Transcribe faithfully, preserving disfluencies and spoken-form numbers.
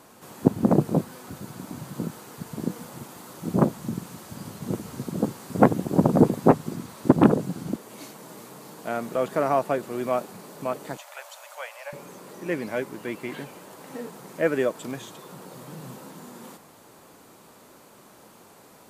Um, but I was kind of half hopeful we might might catch a glimpse of the queen, you know. You live in hope with beekeeping. Ever the optimist.